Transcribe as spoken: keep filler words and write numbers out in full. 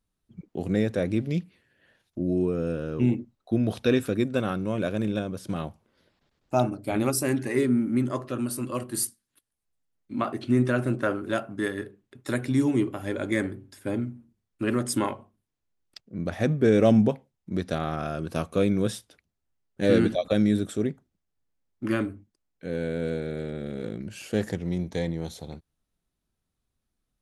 اغنيه تعجبني و- امم وتكون مختلفه جدا عن نوع الاغاني اللي انا بسمعه. فاهمك. يعني مثلا انت ايه، مين اكتر مثلا ارتست مع اتنين تلاتة انت لا ب... التراك ليهم يبقى هيبقى جامد، فاهم، من غير ما تسمعه؟ بحب رامبا بتاع بتاع كاين ويست، آه، بتاع امم كاين ميوزك سوري. جامد. آه، مش فاكر مين تاني مثلا.